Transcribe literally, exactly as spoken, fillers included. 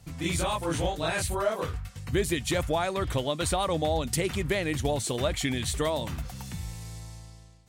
These offers won't last forever. Visit Jeff Weiler Columbus Auto Mall and take advantage while selection is strong.